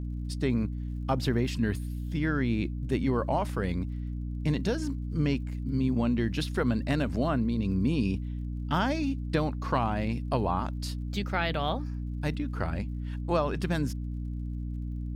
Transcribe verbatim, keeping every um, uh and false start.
interesting observation or theory that you were offering. And it does make me wonder, just from an N of one, meaning me, I don't cry a lot. Do you cry at all? I do cry. Well, it depends.